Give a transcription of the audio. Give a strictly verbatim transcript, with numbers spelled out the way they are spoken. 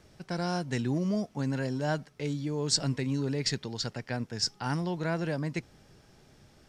¿Tratará del humo o en realidad ellos han tenido el éxito, los atacantes? ¿Han logrado realmente